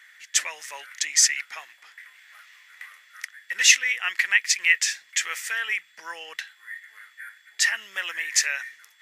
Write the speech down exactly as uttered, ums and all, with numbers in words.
twelve volt D C pump. Initially I'm connecting it to a fairly broad ten millimeter